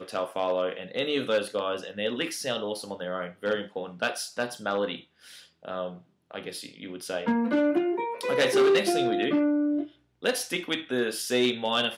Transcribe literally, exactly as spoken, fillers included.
Talfalo, and any of those guys, and their licks sound awesome on their own. Very important. That's that's melody, um, I guess you, you would say. Okay, so the next thing we do, let's stick with the C minor